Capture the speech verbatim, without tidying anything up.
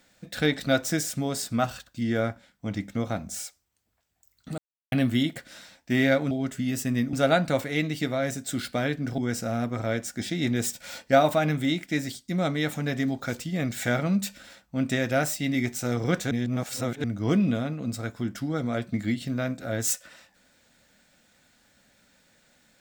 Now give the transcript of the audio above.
trägt Narzissmus, Machtgier und Ignoranz. Einem Weg, der, wie es in den unser Land auf ähnliche Weise zu spalten U S A bereits geschehen ist, ja auf einem Weg, der sich immer mehr von der Demokratie entfernt und der dasjenige zerrüttet, auf den Gründern unserer Kultur im alten Griechenland als